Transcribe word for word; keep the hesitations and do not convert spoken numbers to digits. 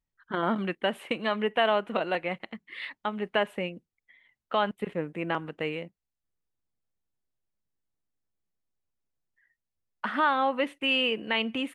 हाँ, अमृता सिंह, अमृता राव तो अलग है। अमृता सिंह। कौन सी फिल्म थी, नाम बताइए। हाँ, ऑब्वियसली नाइन्टीज